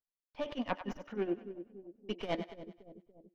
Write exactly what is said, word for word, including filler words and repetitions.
taking up his brood, begin.